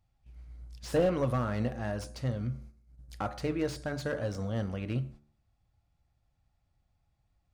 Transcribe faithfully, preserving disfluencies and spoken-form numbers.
Sam Levine as Tim, Octavia Spencer as Landlady,